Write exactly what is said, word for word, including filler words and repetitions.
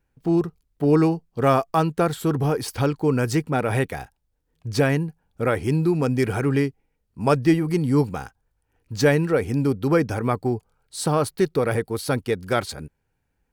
पुर, पोलो र अन्तरसुर्भ स्थलको नजिकमा रहेका जैन र हिन्दू मन्दिरहरूले मध्ययुगीन युगमा जैन र हिन्दू दुवै धर्मको सहअस्तित्व रहेको सङ्केत गर्छन्।